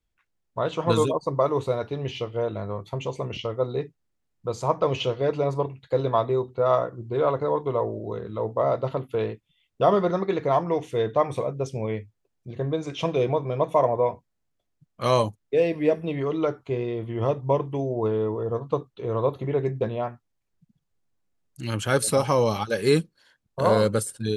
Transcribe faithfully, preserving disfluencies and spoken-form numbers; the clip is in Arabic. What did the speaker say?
معلش محمد هو بالظبط. اصلا بقاله سنتين مش شغال، يعني ما تفهمش اصلا مش شغال ليه. بس حتى مش شغال تلاقي ناس برضه بتتكلم عليه وبتاع. الدليل على كده برضه لو لو بقى دخل في، يا عم البرنامج اللي كان عامله في بتاع المسابقات ده اسمه ايه؟ اللي كان بينزل شنطه من مدفع رمضان. اه. جايب يا ابني بيقول لك آه، فيوهات برضه و- وايرادات ايرادات كبيره جدا يعني. انا مش عارف صراحة هو على ايه. آه اه بس